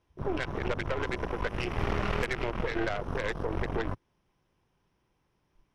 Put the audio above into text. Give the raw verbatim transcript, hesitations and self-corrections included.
Lamentablemente pues aquí tenemos la consecuencia.